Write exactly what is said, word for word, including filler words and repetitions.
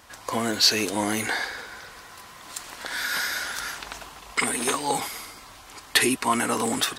condensate line. Got yellow tape on that other one for